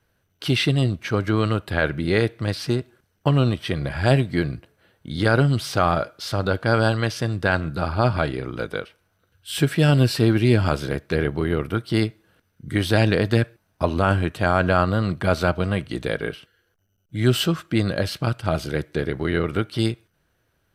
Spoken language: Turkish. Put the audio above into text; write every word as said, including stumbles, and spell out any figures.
Kişinin çocuğunu terbiye etmesi, onun için her gün yarım sağ sadaka vermesinden daha hayırlıdır. Süfyan-ı Sevri Hazretleri buyurdu ki, güzel edep Allahü Teala'nın gazabını giderir. Yusuf bin Esbat Hazretleri buyurdu ki,